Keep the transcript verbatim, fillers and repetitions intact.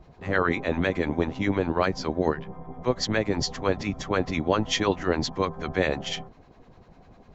Harry and Meghan win Human Rights Award. Books Meghan's twenty twenty-one children's book The Bench.